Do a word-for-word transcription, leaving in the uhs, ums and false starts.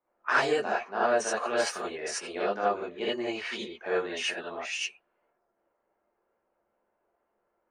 A jednak nawet za Królestwo Niebieskie nie oddałbym jednej chwili pełnej świadomości.